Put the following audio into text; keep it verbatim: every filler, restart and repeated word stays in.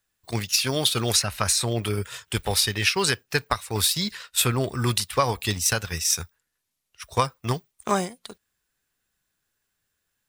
convictions, selon sa façon de, de penser les choses et peut-être parfois aussi selon l'auditoire auquel il s'adresse. Je crois, non ? Ouais,